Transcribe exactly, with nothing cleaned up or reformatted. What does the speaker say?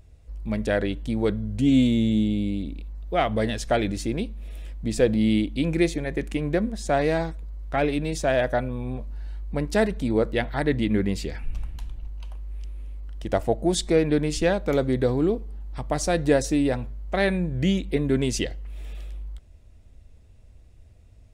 mencari keyword di, wah banyak sekali di sini. Bisa di Inggris, United Kingdom. Saya kali ini saya akan mencari keyword yang ada di Indonesia. Kita fokus ke Indonesia terlebih dahulu. Apa saja sih yang tren di Indonesia?